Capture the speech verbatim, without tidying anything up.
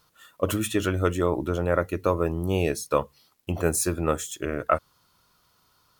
Oczywiście, jeżeli chodzi o uderzenia rakietowe, nie jest to intensywność